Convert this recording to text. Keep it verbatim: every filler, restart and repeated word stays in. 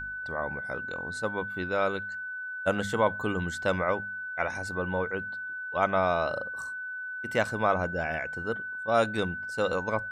معهم حلقة، وسبب في ذلك لأن الشباب كلهم اجتمعوا على حسب الموعد، وأنا قلت يا أخي ما لها داعي أعتذر، فقمت ضغطت